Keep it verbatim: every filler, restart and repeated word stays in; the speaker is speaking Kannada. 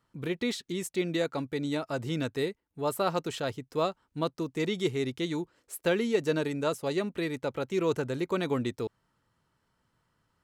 ಬ್ರಿಟಿಷ್ ಈಸ್ಟ್ ಇಂಡಿಯಾ ಕಂಪನಿಯ ಅಧೀನತೆ, ವಸಾಹತುಶಾಹಿತ್ವ ಮತ್ತು ತೆರಿಗೆ ಹೇರಿಕೆಯು ಸ್ಥಳೀಯ ಜನರಿಂದ ಸ್ವಯಂಪ್ರೇರಿತ ಪ್ರತಿರೋಧದಲ್ಲಿ ಕೊನೆಗೊಂಡಿತು.